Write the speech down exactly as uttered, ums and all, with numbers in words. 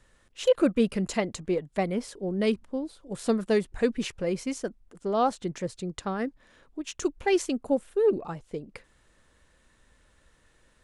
She could be content to be at Venice or Naples or some of those popish places at the last interesting time, which took place in Corfu, I think.